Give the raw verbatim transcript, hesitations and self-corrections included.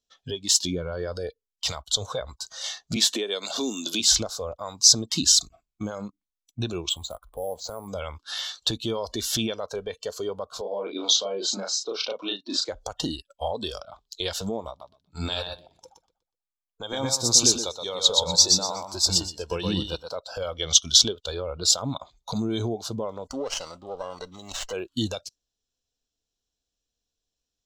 registrerar jag det knappt som skämt. Visst är det en hundvissla för antisemitism, men det beror som sagt på avsändaren. Tycker jag att det är fel att Rebecca får jobba kvar inom Sveriges näst största politiska parti? Ja, det gör jag. Är jag förvånad? Nej, det är inte. När vänstern slutat att göra sig av med sina antisemiter var det givet att högern skulle sluta göra detsamma. Kommer du ihåg för bara något år sedan dåvarande minister Ida